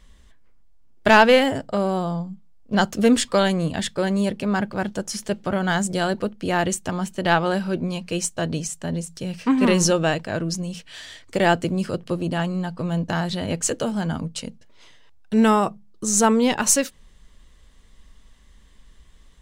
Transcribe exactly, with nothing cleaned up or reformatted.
Právě o, na tvém školení a školení Jirky Markvarta, co jste pro nás dělali pod PRistama, jste dávali hodně case studies, tady z těch uh-huh. krizovek a různých kreativních odpovídání na komentáře. Jak se tohle naučit? No, za mě asi v